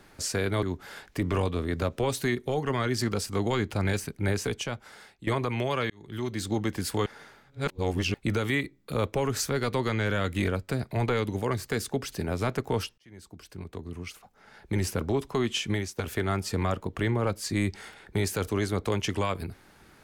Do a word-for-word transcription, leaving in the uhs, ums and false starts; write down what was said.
se ne odiju ti brodovi, da postoji ogroman rizik da se dogodi ta nesreća i onda moraju ljudi izgubiti svoj i da vi povrh svega toga ne reagirate, onda je odgovornost te skupštine. A znate ko čini skupštinu tog društva? Ministar Butković, ministar financija Marko Primorac i ministar turizma Tonči Glavina.